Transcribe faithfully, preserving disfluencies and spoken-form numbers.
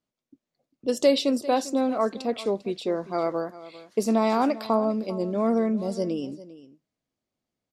The station's best-known architectural feature, however, is an Ionic column in the northern mezzanine.